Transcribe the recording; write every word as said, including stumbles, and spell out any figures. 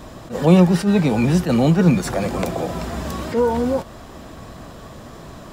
翻訳するときお水って飲んでるんですかね、この子。どうも。